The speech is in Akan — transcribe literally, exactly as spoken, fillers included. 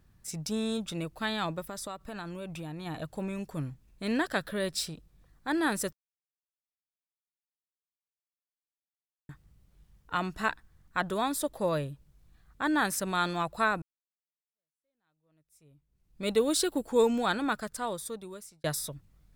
ti din dwene kwan a obefa so apɛ na no aduane a ɛkɔm nku no. Nna kakra akyi, ananse ampa adoa nso kɔe. Ananse ma no akwa mede wo hye kukuo mu a na makata wo so de wasigya so.